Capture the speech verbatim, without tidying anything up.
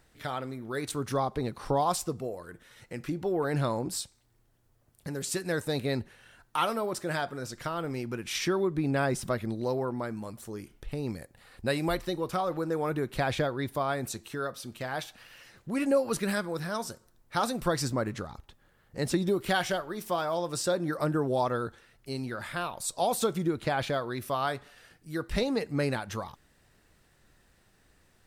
economy, rates were dropping across the board, and people were in homes, and they're sitting there thinking, I don't know what's going to happen to this economy, but it sure would be nice if I can lower my monthly payment. Now, you might think, well, Tyler, wouldn't they want to do a cash-out refi and secure up some cash? We didn't know what was going to happen with housing. Housing prices might have dropped. And so you do a cash-out refi, all of a sudden you're underwater in your house. Also, if you do a cash-out refi, your payment may not drop.